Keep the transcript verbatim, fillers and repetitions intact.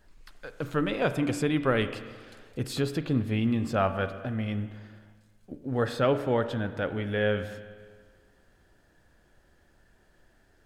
For me, I think a city break, it's just the convenience of it. I mean, we're so fortunate that we live